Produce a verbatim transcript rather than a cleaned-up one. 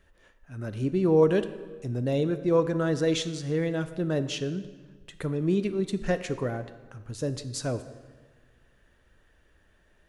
and that he be ordered, in the name of the organizations hereinafter mentioned, to come immediately to Petrograd and present himself.